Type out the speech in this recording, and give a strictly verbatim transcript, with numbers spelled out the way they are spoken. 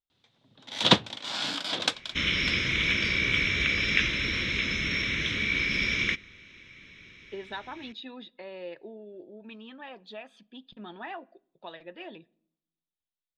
Exatamente. O, é, o, o menino é Jesse Pinkman, não é o, o colega dele?